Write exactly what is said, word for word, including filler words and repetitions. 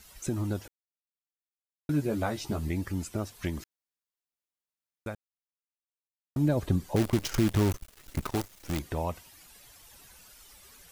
achtzehnhundert wurde der Leichnam Lincolns nach Springfield. Auf dem Oak Ridge Friedhof, die Gruft liegt dort.